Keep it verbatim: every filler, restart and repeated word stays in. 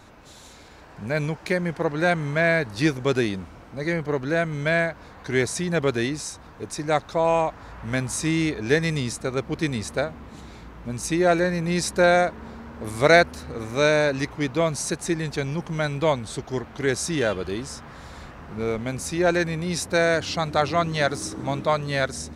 Ne nuk kemi problem me gjithë B D I-n. Ne kemi problem me kryesinë e B D I-s, e cila ka mendësi leniniste dhe putiniste. Mendësia leniniste vret dhe likuidon secilin që nuk mendon sikur kryesia e B D I-s. Mendësia leniniste shantazhon njerëz, monton njerëz,